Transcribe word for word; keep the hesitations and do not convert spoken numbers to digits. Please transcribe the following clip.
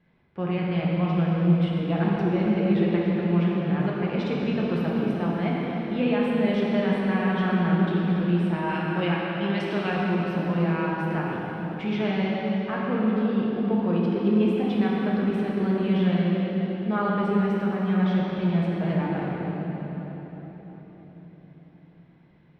poriadne možno nič negarantuje, že takýto môže byť názor, tak ešte pri tomto sa pristavme. Je jasné, že teraz narážam na ľudí, ktorí sa boja investovať, ktorí sa boja straty. Čiže ako ľudí upokojiť, keď im nestačí napríklad to vysvetlenie, že no ale bez investovania naše peniaze prehrávajú.